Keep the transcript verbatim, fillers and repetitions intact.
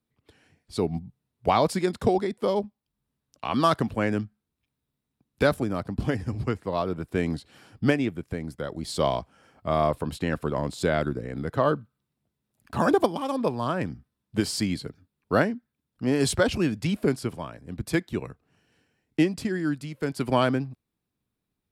So while it's against Colgate, though, I'm not complaining. Definitely not complaining with a lot of the things, many of the things that we saw uh, from Stanford on Saturday. And the Card, Card have a lot on the line this season, right? I mean, especially the defensive line in particular. Interior defensive linemen,